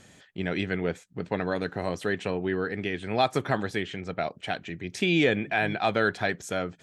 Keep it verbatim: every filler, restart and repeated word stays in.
you know, even with with one of our other co-hosts, Rachel, we were engaged in lots of conversations about ChatGPT and and other types of